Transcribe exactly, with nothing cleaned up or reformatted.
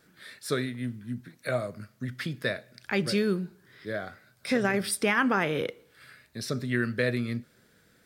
So you, you um, repeat that. I right? do. Yeah. Because I stand by it. It's something you're embedding in.